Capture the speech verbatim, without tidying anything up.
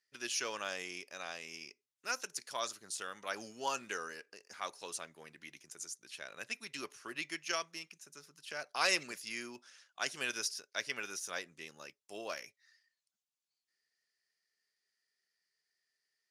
to this show, and I and I not that it's a cause of concern, but I wonder i- how close I'm going to be to consensus in the chat. And I think we do a pretty good job being consensus with the chat. I am with you. I came into this. I came into this tonight and being like, boy,